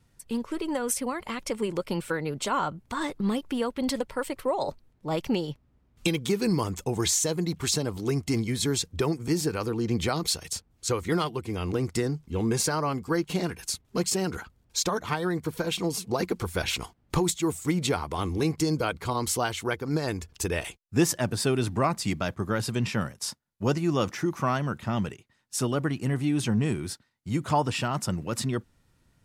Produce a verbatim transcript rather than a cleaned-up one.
including those who aren't actively looking for a new job, but might be open to the perfect role, like me. In a given month, over seventy percent of LinkedIn users don't visit other leading job sites. So if you're not looking on LinkedIn, you'll miss out on great candidates, like Sandra. Start hiring professionals like a professional. Post your free job on linkedin dot com slash recommend today. This episode is brought to you by Progressive Insurance. Whether you love true crime or comedy, celebrity interviews or news, you call the shots on what's in your